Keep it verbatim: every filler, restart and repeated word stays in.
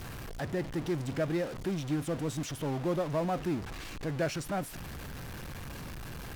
опять-таки в декабре тысяча девятьсот восемьдесят шестого года в Алматы, когда шестнадцать